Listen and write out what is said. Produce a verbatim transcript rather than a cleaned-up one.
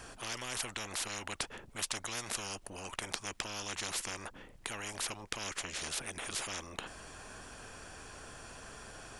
I might have done so, but Mister Glenthorpe walked into the parlour just then, carrying some partridges in his hand.